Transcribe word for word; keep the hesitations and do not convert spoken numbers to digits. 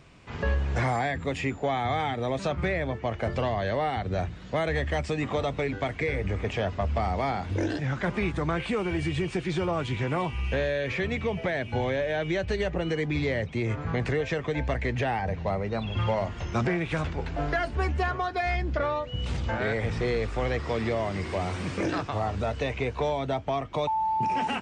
Ah, eccoci qua, guarda, lo sapevo, porca troia, guarda. Guarda che cazzo di coda per il parcheggio che c'è, papà, va. Eh, ho capito, ma anch'io ho delle esigenze fisiologiche, no? Eh, scendi con Peppo e avviatevi a prendere i biglietti, mentre io cerco di parcheggiare qua, vediamo un po'. Va bene, capo. Ti aspettiamo dentro! Eh, sì, fuori dai coglioni qua. No. Guarda te che coda, porco